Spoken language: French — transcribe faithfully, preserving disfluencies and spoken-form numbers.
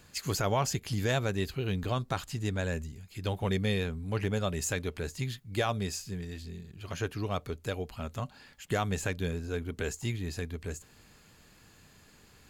Ce qu'il faut savoir, c'est que l'hiver va détruire une grande partie des maladies. Okay? Donc, on les met, moi, je les mets dans des sacs de plastique. Je garde mes, mes je rachète toujours un peu de terre au printemps. Je garde mes sacs de, sacs de plastique. J'ai des sacs de plastique.